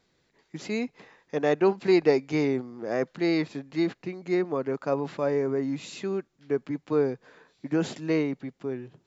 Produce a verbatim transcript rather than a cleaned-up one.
you see and I don't play that game I play the drifting game or the cover fire where you shoot the people you don't slay people